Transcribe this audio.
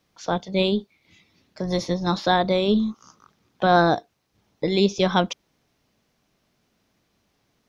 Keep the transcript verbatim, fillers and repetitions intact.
Saturday, because this is not Saturday, but at least you'll have